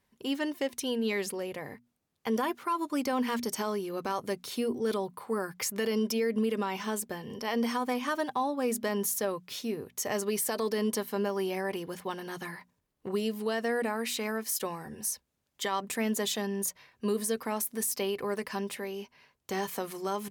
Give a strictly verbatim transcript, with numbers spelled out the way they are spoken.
even fifteen years later. And I probably don't have to tell you about the cute little quirks that endeared me to my husband and how they haven't always been so cute as we settled into familiarity with one another. We've weathered our share of storms. Job transitions, moves across the state or the country, death of loved